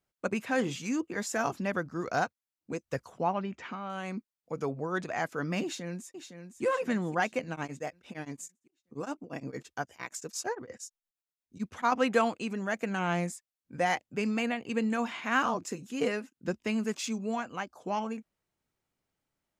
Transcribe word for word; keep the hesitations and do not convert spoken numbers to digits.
But because you yourself never grew up with the quality time or the words of affirmations, you don't even recognize that parent's love language of acts of service. You probably don't even recognize that they may not even know how to give the things that you want, like quality